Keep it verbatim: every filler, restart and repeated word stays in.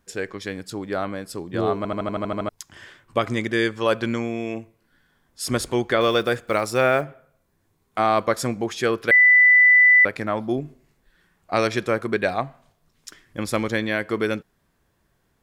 co, jako, že něco uděláme, co uděláme. No. Pak někdy v lednu jsme spolu kalili tady v Praze a pak jsem upouštěl track taky na albu. A takže to jakoby dá. Jen samozřejmě jakoby ten